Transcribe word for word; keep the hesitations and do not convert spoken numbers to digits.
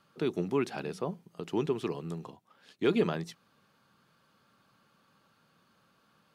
어떻게 공부를 잘해서 좋은 점수를 얻는 거 여기에 많이 집